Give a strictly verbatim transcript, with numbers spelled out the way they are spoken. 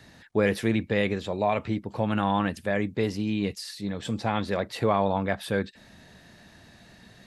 where it's really big. There's a lot of people coming on. It's very busy. It's, you know, sometimes they're like two hour long episodes.